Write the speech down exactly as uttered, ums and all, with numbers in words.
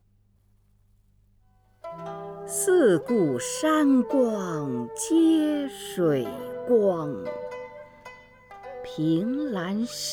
四顾山光接水光，凭栏